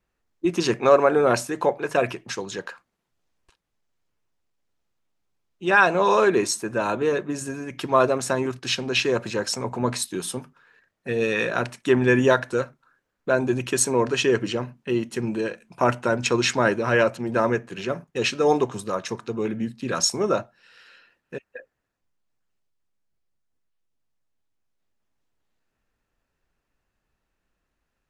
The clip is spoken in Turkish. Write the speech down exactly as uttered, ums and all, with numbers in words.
Bitecek. Normal üniversiteyi komple terk etmiş olacak. Yani o öyle istedi abi. Biz de dedik ki madem sen yurt dışında şey yapacaksın, okumak istiyorsun. Ee, artık gemileri yaktı. Ben dedi kesin orada şey yapacağım. Eğitimde, part-time çalışmaydı. Hayatımı idame ettireceğim. Yaşı da on dokuz, daha çok da böyle büyük değil aslında da. E,